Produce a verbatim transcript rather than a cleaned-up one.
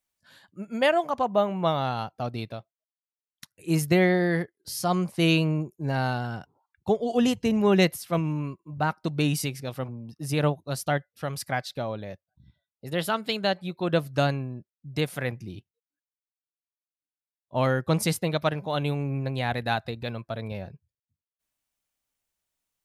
Meron ka pa bang mga tao dito? Is there something na kung uulitin mo ulit from back to basics ka, from zero, uh, start from scratch ka ulit, is there something that you could have done differently? Or consistent ka pa rin kung ano yung nangyari dati, ganun pa rin ngayon?